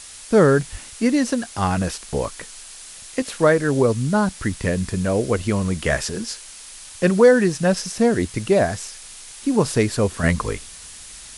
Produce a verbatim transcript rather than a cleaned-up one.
Third, it is an honest book. Its writer will not pretend to know what he only guesses, and where it is necessary to guess, he will say so frankly.